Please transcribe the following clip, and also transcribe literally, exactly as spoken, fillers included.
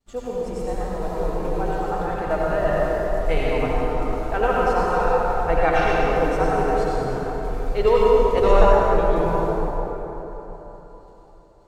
Scioppo è un sistema innovativo, lo faccio anche da te, è innovativo. Allora pensate ai cascini, pensate alle persone. Ed ora, ed ora